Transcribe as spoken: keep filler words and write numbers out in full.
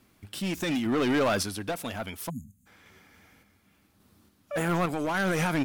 The key thing that you really realize is they're definitely having fun. And you're like, well, why are they having